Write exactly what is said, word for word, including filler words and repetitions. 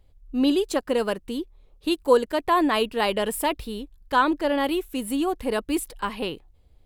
Milli Chakraborty ही Kolkata Knight रायडर्ससाठी काम करणारी physiotherapist आहे.